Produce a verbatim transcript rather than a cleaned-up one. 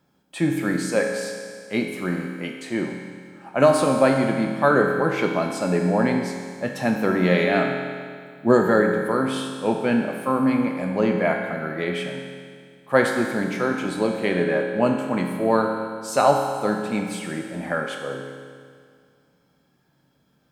two three six, eight three eight two. I'd also invite you to be part of worship on Sunday mornings at ten thirty a m We're a very diverse, open, affirming, and laid-back congregation. Christ Lutheran Church is located at one twenty-four South thirteenth Street in Harrisburg.